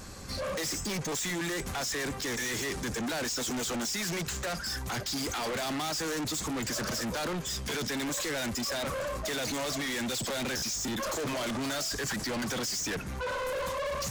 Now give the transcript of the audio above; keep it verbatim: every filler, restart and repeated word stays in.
es imposible hacer que deje de temblar. Esta es una zona sísmica, aquí habrá más eventos como el que se presentaron, pero tenemos que garantizar que las nuevas viviendas puedan resistir como algunas efectivamente resistieron.